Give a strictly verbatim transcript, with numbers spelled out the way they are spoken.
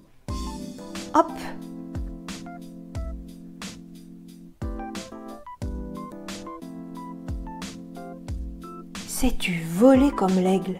up, sais-tu voler comme l'aigle?